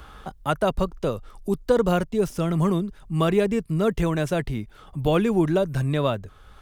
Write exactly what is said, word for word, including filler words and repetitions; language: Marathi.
आता फक्त उत्तर भारतीय सण म्हणून मर्यादित न ठेवण्यासाठी बॉलिवूडला धन्यवाद.